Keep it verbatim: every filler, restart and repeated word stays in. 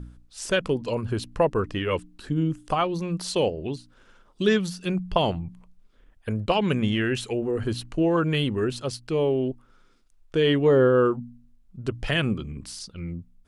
settled on his property of two thousand souls, lives in pomp, and domineers over his poor neighbors as though they were dependents and